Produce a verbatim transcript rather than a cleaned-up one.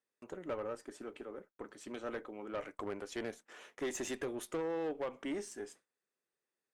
La verdad es que sí lo quiero ver, porque sí me sale como de las recomendaciones que dice, si te gustó One Piece, es,